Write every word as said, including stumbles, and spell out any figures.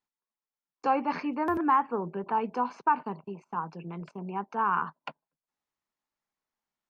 Doeddech chi ddim yn meddwl byddai dosbarth ar ddydd Sadwrn yn syniad da?